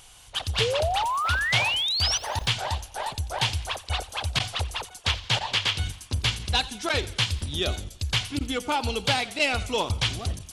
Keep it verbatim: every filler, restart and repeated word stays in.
Doctor Dre. Yo. Seems to be a problem on the back dance floor. What?